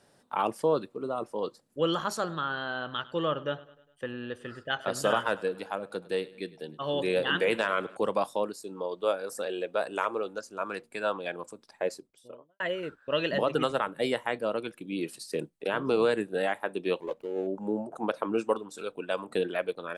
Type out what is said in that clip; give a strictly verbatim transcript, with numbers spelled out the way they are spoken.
على الفاضي، كل ده على الفاضي. واللي حصل مع مع كولر ده في ال... في البتاع في الصراحه ده دي حركه تضايق جدا. دي بعيدا عن الكوره بقى خالص، الموضوع اللي بقى اللي عمله الناس اللي عملت كده يعني المفروض تتحاسب الصراحه. عيب راجل بغض النظر عن اي حاجه، راجل كبير في السن يا عم، وارد اي حد بيغلط وممكن ما تحملوش برضو المسؤوليه كلها، ممكن اللاعب يكون